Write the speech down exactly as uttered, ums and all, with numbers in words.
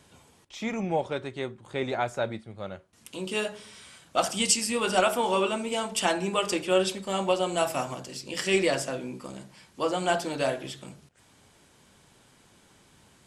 چی رو مخته که خیلی عصبیت میکنه؟ اینکه وقتی یه چیزی رو به طرف مقابلم میگم چندین بار تکرارش میکنم بازم نفهمتش، این خیلی عصبی میکنه، بازم نتونه درکش کنه.